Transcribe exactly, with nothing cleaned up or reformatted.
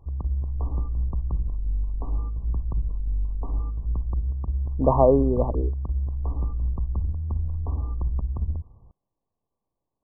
ده حقيقي، ده حقيقي.